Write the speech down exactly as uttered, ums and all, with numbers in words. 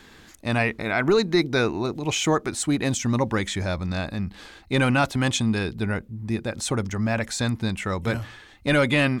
And I and I really dig the little short but sweet instrumental breaks you have in that. And, you know, not to mention the, the, the that sort of dramatic synth intro. But, yeah. you know, again,